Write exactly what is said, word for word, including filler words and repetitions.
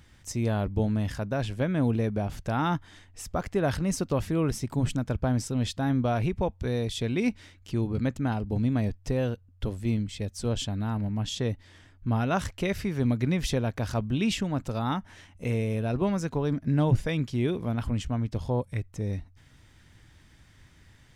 הוציאה אלבום חדש ומעולה בהפתעה. הספקתי להכניס אותו אפילו לסיכום שנת אלפיים עשרים ושתיים בהיפ-הופ שלי, כי הוא באמת מהאלבומים היותר טובים שיצאו השנה, ממש מהלך כיפי ומגניב שלה, ככה בלי שום התראה. לאלבום הזה קוראים No Thank You, ואנחנו נשמע מתוכו את...